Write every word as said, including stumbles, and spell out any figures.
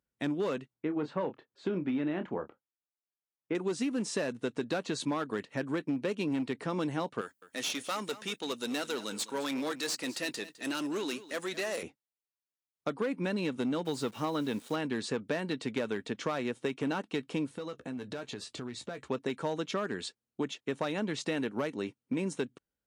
and would, it was hoped, soon be in Antwerp. It was even said that the Duchess Margaret had written begging him to come and help her, as she found the people of the Netherlands growing more discontented and unruly every day. A great many of the nobles of Holland and Flanders have banded together to try if they cannot get King Philip and the Duchess to respect what they call the charters, which, if I understand it rightly, means that